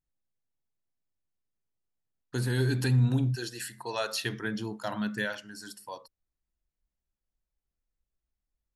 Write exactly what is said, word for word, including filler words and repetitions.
Pois é, eu, eu tenho muitas dificuldades sempre em deslocar-me até às mesas de foto.